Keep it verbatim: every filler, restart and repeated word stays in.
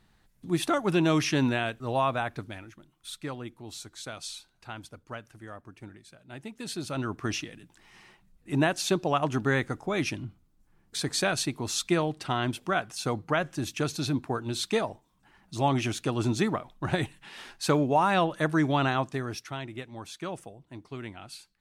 We start with the notion that the law of active management, skill equals success times the breadth of your opportunity set. And I think this is underappreciated. In that simple algebraic equation, success equals skill times breadth. So breadth is just as important as skill, as long as your skill isn't zero, right? So while everyone out there is trying to get more skillful, including us,